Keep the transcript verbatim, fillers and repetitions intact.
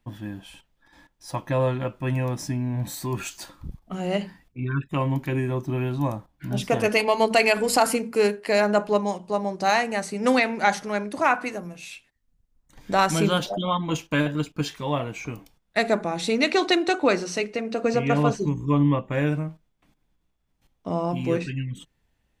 vez. Só que ela apanhou assim um susto Ah, é? e acho que ela não quer ir outra vez lá. Não Acho que até sei. tem uma montanha russa assim que, que anda pela, mon- pela montanha, assim. Não é, acho que não é muito rápida, mas dá Mas assim. acho que tem lá umas pedras para escalar, acho eu. É capaz. Sim, daquilo tem muita coisa. Sei que tem muita coisa E para ela fazer. escorregou numa pedra Oh, e pois. apanhou um susto.